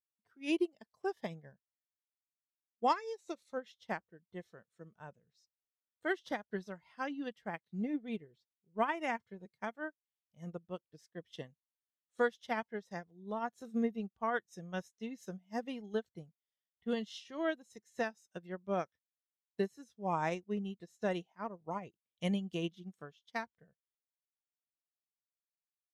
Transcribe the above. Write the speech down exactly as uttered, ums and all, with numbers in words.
creating a cliffhanger. Why is the first chapter different from others? First chapters are how you attract new readers right after the cover and the book description. First chapters have lots of moving parts and must do some heavy lifting to ensure the success of your book. This is why we need to study how to write an engaging first chapter.